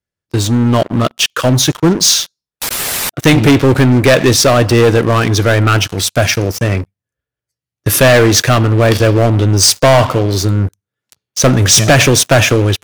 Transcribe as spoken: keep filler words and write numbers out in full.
there's not much consequence. I think people can get this idea that writing is a very magical, special thing. The fairies come and wave their wand and there's sparkles and something special, yeah. special is